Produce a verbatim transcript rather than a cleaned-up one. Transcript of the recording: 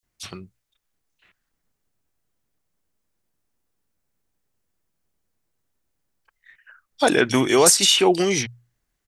Sim. Olha, do- eu assisti alguns.